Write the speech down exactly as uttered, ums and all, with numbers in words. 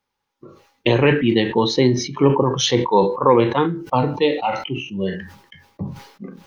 Errepideko zein ziklo-kroseko probetan parte hartu zuen.